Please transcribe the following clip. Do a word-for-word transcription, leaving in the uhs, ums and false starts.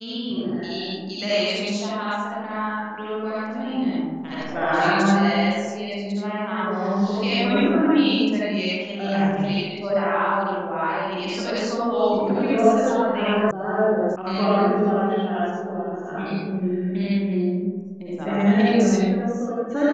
Sim, e, e daí a gente arrasta para o lugar também, né? Aí a gente Exato. desce e a gente vai lá. Porque é muito bonito ali, aquele, aquele litoral uruguaio. Eu sou, eu sou louca porque você Nossa, as sabe. águas, a forma que os Uhum, árvores nascem lá, sabe? uhum, uhum, É, exatamente. eu sou... Sabe